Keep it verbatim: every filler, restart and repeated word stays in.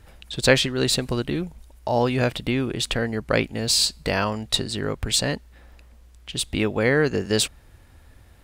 So it's actually really simple to do. All you have to do is turn your brightness down to zero percent. Just be aware that this